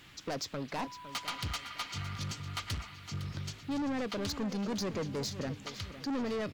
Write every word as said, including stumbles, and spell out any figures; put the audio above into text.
Plats pel cap. I anem ara per als continguts d'aquest vespre. D'una manera